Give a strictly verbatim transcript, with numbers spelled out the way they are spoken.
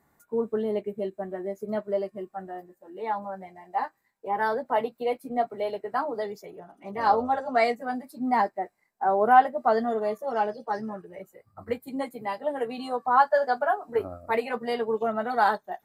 School பிள்ளைகளுக்கு help பண்றது, சின்ன பிள்ளைகளுக்கு ஹெல்ப் பண்றதுன்னு சொல்லி அவங்க வந்து என்னன்னா யாராவது படிக்கிற சின்ன பிள்ளைகளுக்கு தான் உதவி செய்யணும். ஏன்னா அவங்களுக்கு வயசு வந்து சின்ன ஆட்கள், ஒரு ஆளுக்கு பதினோரு வயசு, ஒரு ஆளுக்கு பதிமூன்று வயசு, அப்படி சின்ன சின்ன ஆட்கள் எங்களோட வீடியோ பார்த்ததுக்கு அப்புறம் இப்படி படிக்கிற பிள்ளைகளுக்கு கொடுக்குற மாதிரி ஒரு ஆசை.